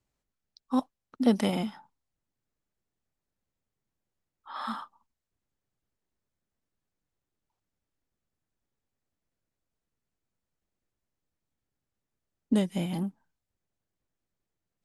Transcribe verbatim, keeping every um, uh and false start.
어, 네네. 네네.